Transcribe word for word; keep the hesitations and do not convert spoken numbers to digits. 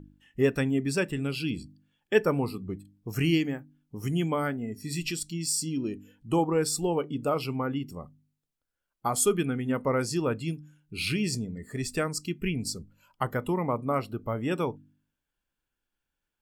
И это не обязательно жизнь. Это может быть время, внимание, физические силы, доброе слово и даже молитва. Особенно меня поразил один жизненный христианский принцип, о котором однажды поведал